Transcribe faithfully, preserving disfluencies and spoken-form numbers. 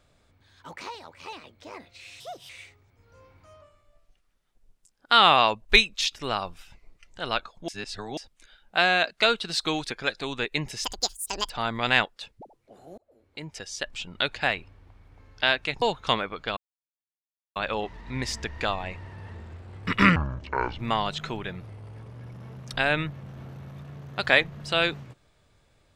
Okay, okay, I get it. Sheesh. Ah, beached love. They're like, what is this or what? Uh, go to the school to collect all the interception. Time run out. Interception, okay. Uh, get more comic book guy, or Mister Guy. As Marge called him. Um, okay, so